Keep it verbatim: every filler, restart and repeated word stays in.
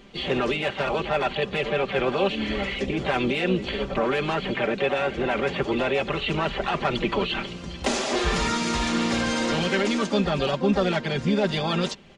En Novilla, Zaragoza, la C P cero cero dos y también problemas en carreteras de la red secundaria próximas a Panticosa. Como te venimos contando, la punta de la crecida llegó anoche.